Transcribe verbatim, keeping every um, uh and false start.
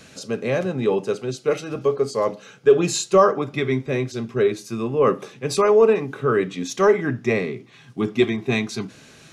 Testament and in the Old Testament, especially the book of Psalms, that we start with giving thanks and praise to the Lord. And so I want to encourage you, start your day with giving thanks and